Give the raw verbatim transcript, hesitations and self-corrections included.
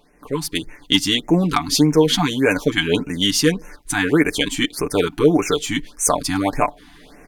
Crosby 以及工党新州上议院候选人李义先在瑞的选区所在的德伍社区扫街拉票。